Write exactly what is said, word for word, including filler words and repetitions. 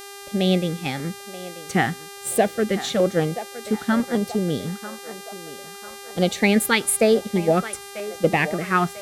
commanding him to suffer the children to come unto me. In a trance-like state, he walked to the back of the house